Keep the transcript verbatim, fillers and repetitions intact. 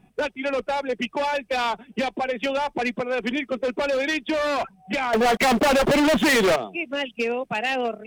la tiró notable, picó alta y apareció Gaspari para definir contra el palo derecho. Ya la campana por uno cero. Qué mal quedó parado